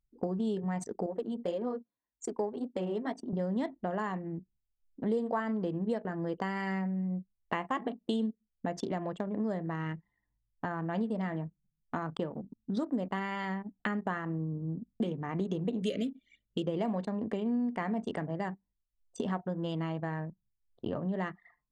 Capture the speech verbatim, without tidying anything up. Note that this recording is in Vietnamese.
Cố gì ngoài sự cố về y tế thôi. Sự cố về y tế mà chị nhớ nhất đó là liên quan đến việc là người ta tái phát bệnh tim, và chị là một trong những người mà, ờ, nói như thế nào nhỉ? Ờ, kiểu, giúp người ta an toàn để mà đi đến bệnh viện ấy. Thì đấy là một trong những cái cái mà chị cảm thấy là chị học được nghề này và, kiểu như là,